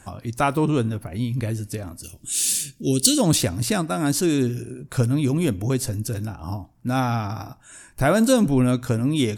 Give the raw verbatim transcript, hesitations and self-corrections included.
大多数人的反应应该是这样子。我这种想象当然是可能永远不会成真啦。那台湾政府呢，可能也